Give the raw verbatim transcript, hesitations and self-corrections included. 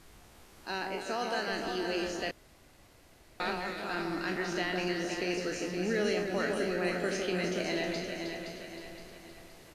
Uh, it's all done on e-waste. Um, understanding of the space was really important for me when I first came into N F T.